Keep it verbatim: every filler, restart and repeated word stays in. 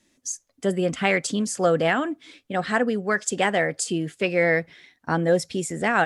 does the entire team slow down? You know, how do we work together to figure um, those pieces out?